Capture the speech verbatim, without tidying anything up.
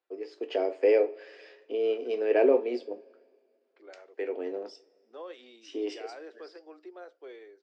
Oye, escuchaba feo y, y no era lo mismo. Claro, Pero bueno, sí, No, y, y sí, sí, es, ya después es- en últimas, pues